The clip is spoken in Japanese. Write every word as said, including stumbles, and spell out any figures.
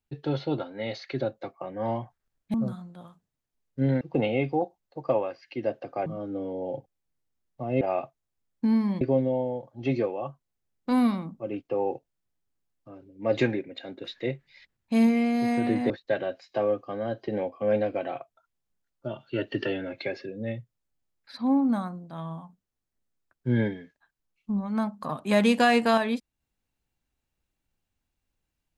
えっと、そうだね、好きだったかな。そううん。なんだ。うん、特に英語とかは好きだったかうん。ら、あの、まあ、えらう英ん。語の授業はうん。割と、あの、まあ、準備もちゃんとして、へで、それでどえ。うしたら伝わるかなっていうのを考えながら、あ、やってたような気がするね。そうなんだ。うん。もうなんか、やりがいがあり